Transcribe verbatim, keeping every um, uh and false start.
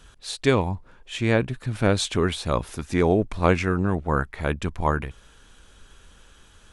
Still, she had to confess to herself that the old pleasure in her work had departed.